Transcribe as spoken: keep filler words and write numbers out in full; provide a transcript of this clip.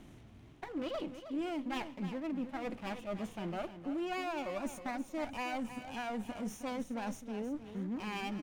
Oh, neat. Yeah. Now, you're going to be part of the cast every Sunday. We are a sponsor as of Souls Rescue, mm-hmm. and